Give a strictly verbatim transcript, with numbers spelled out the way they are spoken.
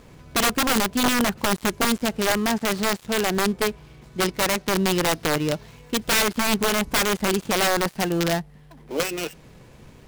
pero que bueno, tiene unas consecuencias que van más allá solamente del carácter migratorio. ¿Qué tal, señor? Buenas tardes, Alicia Lago los saluda. Buenas